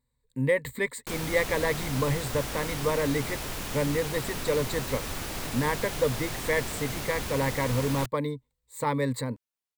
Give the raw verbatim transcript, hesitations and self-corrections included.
Netflix इन्डियाका लागि महेश दत्तानीद्वारा लिखित र निर्देशित चलचित्र नाटक द बिग फ्याट सिटीका कलाकारहरूमा पनि सामेल छन्।